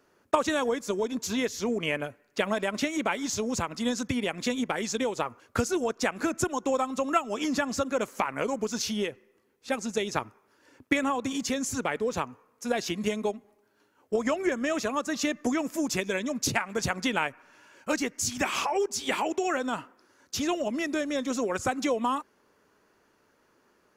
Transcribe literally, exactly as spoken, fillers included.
到现在为止，我已经执业十五年了，讲了两千一百一十五场，今天是第两千一百一十六场。可是我讲课这么多当中，让我印象深刻的反而都不是企业，像是这一场，编号第一千四百多场，这在行天宫。我永远没有想到这些不用付钱的人用抢的抢进来，而且挤得好挤好多人啊！其中我面对面就是我的三舅妈。